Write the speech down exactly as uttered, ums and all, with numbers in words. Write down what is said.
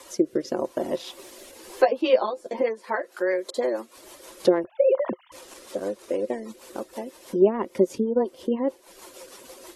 super selfish. But he also, his heart grew too. Darth Vader. Darth Vader. Okay. Yeah, because he, like, he had